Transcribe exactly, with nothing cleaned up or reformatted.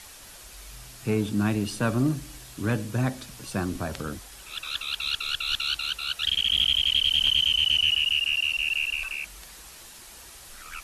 Page ninety-seven, red-backed sandpiper.